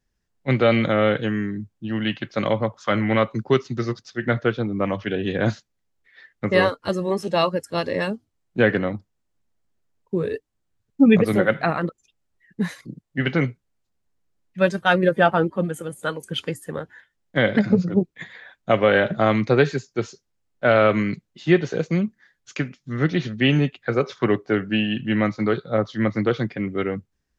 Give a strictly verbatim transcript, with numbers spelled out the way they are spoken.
Und dann äh, im Juli geht's dann auch noch für einen Monat einen kurzen Besuch zurück nach Deutschland und dann auch wieder hierher. Also, Ja, also wohnst du da auch jetzt gerade, ja? ja, genau. Cool. Und wie Also bist du, eine, äh, Ren- anders. wie bitte? Ich wollte fragen, wie du auf Japan gekommen bist, aber das ist ein anderes Gesprächsthema. Äh, alles gut. Aber ja, ähm, tatsächlich ist das ähm, hier das Essen, es gibt wirklich wenig Ersatzprodukte, wie, wie man es in Deutsch, als wie man es in Deutschland kennen würde.